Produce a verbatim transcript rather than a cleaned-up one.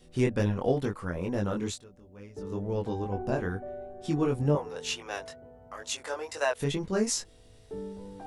he had been an older Crane and understood the ways of the world a little better, he would have known that she meant, "Aren't you coming to that fishing place?"